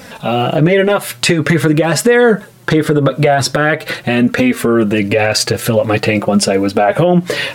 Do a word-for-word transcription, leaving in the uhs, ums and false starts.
Uh, I made enough to pay for the gas there, pay for the gas back, and pay for the gas to fill up my tank once I was back home.